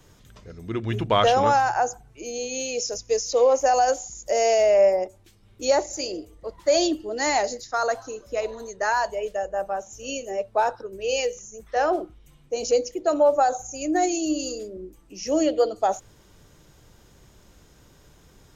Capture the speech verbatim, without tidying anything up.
É um número muito baixo, então, né? A, as, isso, as pessoas, elas... É, e assim, o tempo, né? A gente fala que, que a imunidade aí da, da vacina é quatro meses, então tem gente que tomou vacina em junho do ano passado.